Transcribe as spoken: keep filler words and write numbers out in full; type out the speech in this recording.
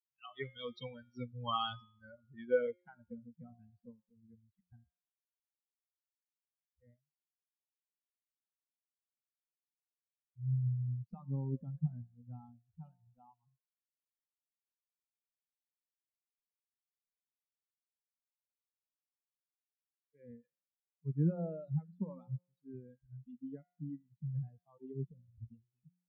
然后又没有中文字幕啊什么的，我觉得看了可能会比较难受，所以就没去看。对，嗯，上周刚看了哪吒，你看了哪吒吗？对，我觉得还不错吧，就是可能比第一第一部甚至还稍微优秀一点点。